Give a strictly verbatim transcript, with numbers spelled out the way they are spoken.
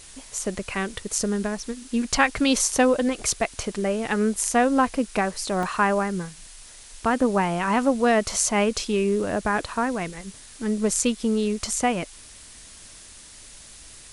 said the Count with some embarrassment. "You attack me so unexpectedly, and so like a ghost or a highwayman. By the way, I have a word to say to you about highwaymen, and was seeking you to say it."